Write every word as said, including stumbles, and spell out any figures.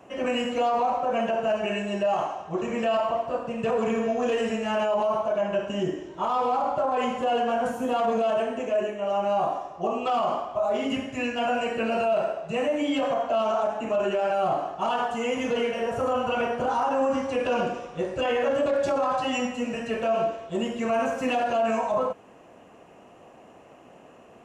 എനിക്ക് ആ വാർത്ത കണ്ടെത്താൻ കഴിഞ്ഞില്ല. ഒടുവിൽ ആ പത്രത്തിന്റെ ഒരു മൂലയിൽ ഞാൻ ആ വാർത്ത കണ്ടെത്തി. ആ വാർത്ത വായിച്ചാൽ മനസ്സിലാവുക രണ്ട് കാര്യങ്ങളാണ്. ഒന്ന്, ഈജിപ്തിൽ നടന്നിട്ടുള്ളത് ജനകീയ പട്ടാള അട്ടിമറിയാണ്. ആ ചേരുവയുടെ രസതന്ത്രം എത്ര ആലോചിച്ചിട്ടും എത്ര ഇടതുപക്ഷ ഭാഷയിൽ ചിന്തിച്ചിട്ടും എനിക്ക് മനസ്സിലാക്കാനോ